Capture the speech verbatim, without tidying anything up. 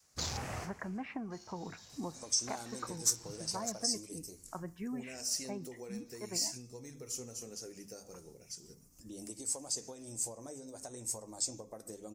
The Commission report was skeptical of the viability of a Jewish state in Syria. personas son las habilitadas para cobrar, seguramente. Bien, ¿de qué forma se pueden informar y dónde va a estar la información por parte del Banco?